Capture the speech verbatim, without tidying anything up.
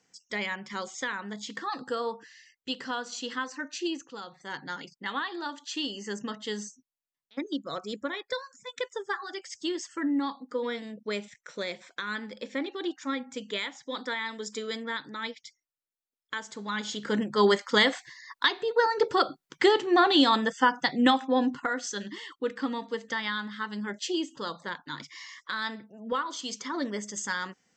Diane tells Sam that she can't go because she has her cheese club that night. Now, I love cheese as much as anybody, but I don't think it's a valid excuse for not going with Cliff. And if anybody tried to guess what Diane was doing that night as to why she couldn't go with Cliff, I'd be willing to put good money on the fact that not one person would come up with Diane having her cheese club that night. And while she's telling this to Sam,